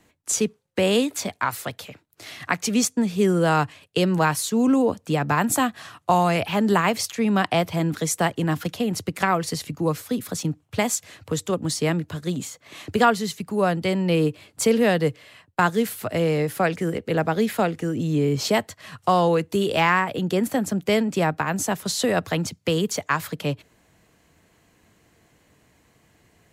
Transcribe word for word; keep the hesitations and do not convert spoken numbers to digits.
tilbage til Afrika. Aktivisten hedder Mngwazulu Diabanza, og han livestreamer, at han rister en afrikansk begravelsesfigur fri fra sin plads på et stort museum i Paris. Begravelsesfiguren, den øh, tilhørte Bari-folket, øh, eller Bari-folket i øh, Tchad, og det er en genstand, som den Diabanza forsøger at bringe tilbage til Afrika.